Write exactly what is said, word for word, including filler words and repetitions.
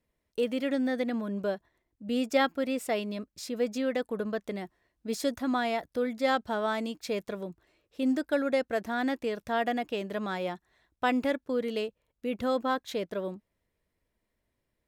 എതിരിടുന്നതിന് മുൻപ്, ബീജാപുരി സൈന്യം ശിവജിയുടെ കുടുംബത്തിന് വിശുദ്ധമായ തുൾജാ ഭവാനി ക്ഷേത്രവും ഹിന്ദുക്കളുടെ പ്രധാന തീർത്ഥാടന കേന്ദ്രമായ പണ്ഡർപൂരിലെ വിഠോബ ക്ഷേത്രവും.